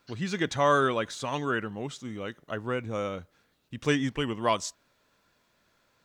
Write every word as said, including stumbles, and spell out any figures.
Well, he's a guitar like songwriter mostly. Like I read, uh, he played he played with Rod.